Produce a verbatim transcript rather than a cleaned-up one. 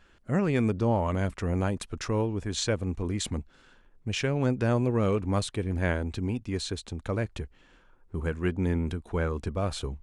Early in the dawn, after a night's patrol with his seven policemen, Michel went down the road, musket in hand, to meet the assistant collector, who had ridden in to quell Tibasso.